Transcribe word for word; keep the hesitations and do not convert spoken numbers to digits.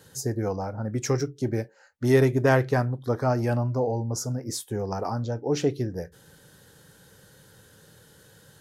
hissediyorlar. Hani bir çocuk gibi bir yere giderken mutlaka yanında olmasını istiyorlar. Ancak o şekilde